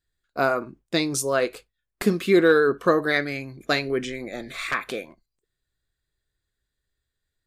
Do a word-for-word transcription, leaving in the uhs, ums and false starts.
um, things like computer programming, languaging, and hacking.